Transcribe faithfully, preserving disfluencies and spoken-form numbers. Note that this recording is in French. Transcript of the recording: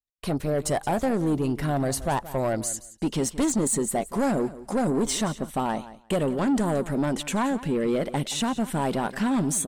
compared to other leading commerce platforms, because businesses that grow, grow with Shopify. Get a one dollar per month trial period at shopify dot com.